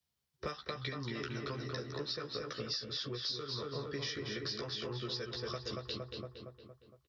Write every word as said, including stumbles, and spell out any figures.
Park Geun-hye, la candidate conservatrice, souhaite seulement empêcher l'extension de cette pratique.